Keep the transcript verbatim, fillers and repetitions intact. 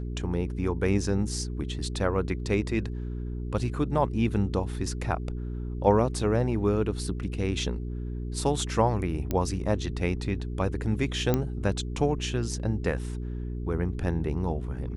to make the obeisance which his terror dictated, but he could not even doff his cap or utter any word of supplication, so strongly was he agitated by the conviction that tortures and death were impending over him.